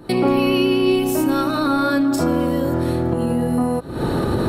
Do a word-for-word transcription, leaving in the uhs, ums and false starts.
peace until you